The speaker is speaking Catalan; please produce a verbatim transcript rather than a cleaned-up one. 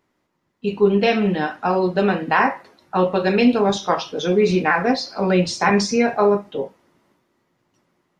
I condemna el demandat al pagament de les costes originades en la instància a l'actor.